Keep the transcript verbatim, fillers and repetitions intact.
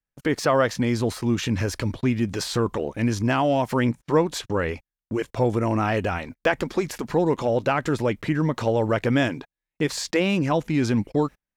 FixRx nasal solution has completed the circle and is now offering throat spray with povidone iodine. That completes the protocol doctors like Peter McCullough recommend. If staying healthy is important,